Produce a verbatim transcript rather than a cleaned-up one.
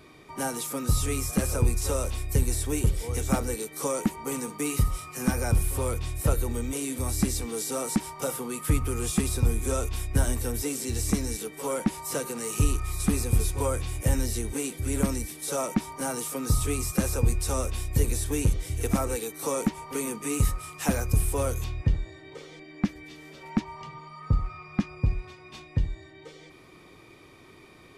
Knowledge from the streets, that's how we talk. Think it's sweet, hip-hop like a cork. Bring the beef, and I got a fork. Fucking with me, you gon' see some results. Puffin', we creep through the streets of New York. Nothing comes easy, the scene is the port. Tucking the heat, squeezing for sport. Energy weak, we don't need to talk. Knowledge from the streets, that's how we talk. Think it's sweet, hip-hop like a cork. Bring the beef, I got the fork.